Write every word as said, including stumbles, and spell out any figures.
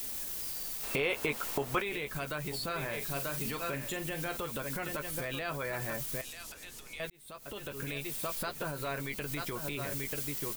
ਇਹ ਇੱਕ ਉੱਭਰੀ ਰੇਖਾ ਦਾ ਹਿੱਸਾ ਹੈ ਜੋ ਕੰਚਨਜੰਗਾ ਤੋਂ ਦੱਖਣ ਤੱਕ ਫੈਲਿਆ ਹੋਇਆ ਹੈ। ਦੁਨੀਆ ਦੀ ਸਭ ਤੋਂ ਦੱਖਣੀ ਸੱਤ ਹਜ਼ਾਰ ਮੀਟਰ ਦੀ ਚੋਟੀ ਹੈ।